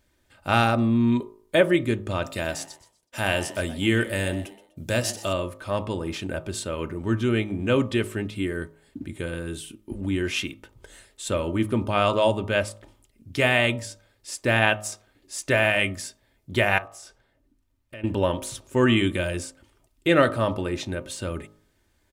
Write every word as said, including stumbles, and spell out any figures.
Um, every good podcast has a year-end best of compilation episode, and we're doing no different here because we are sheep. So we've compiled all the best gags, stats, stags, gats, and blumps for you guys in our compilation episode.